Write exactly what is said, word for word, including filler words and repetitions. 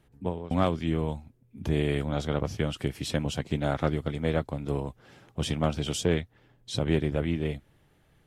Bo, un audio de unhas grabacións que fixemos aquí na Radio Calimera cando os irmáns de Xosé, Xavier e Davide